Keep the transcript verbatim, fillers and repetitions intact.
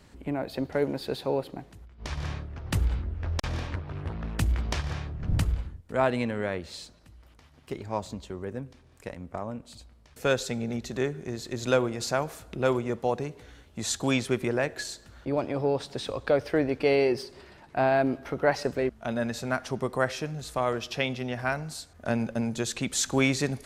You know, it's improving us as horsemen. Riding in a race, get your horse into a rhythm, get him balanced. First thing you need to do is, is lower yourself, lower your body, you squeeze with your legs. You want your horse to sort of go through the gears um, progressively. And then it's a natural progression as far as changing your hands and, and just keep squeezing,